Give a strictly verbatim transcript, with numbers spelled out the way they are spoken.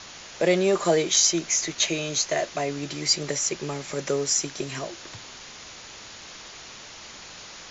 But a new college seeks to change that by reducing the stigma for those seeking help.